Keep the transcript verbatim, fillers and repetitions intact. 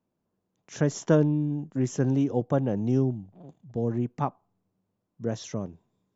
Triston recently opened a new Boribap restaurant